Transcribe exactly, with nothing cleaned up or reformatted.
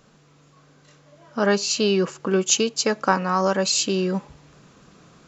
россию включите канал россию